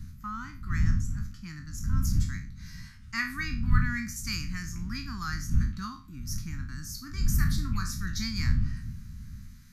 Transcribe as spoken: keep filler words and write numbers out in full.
five grams of cannabis concentrate. Every bordering state has legalized adult use cannabis, with the exception of West Virginia.